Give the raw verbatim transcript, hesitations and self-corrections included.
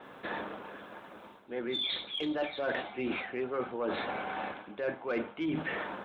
maybe in that part the river was dug quite deep.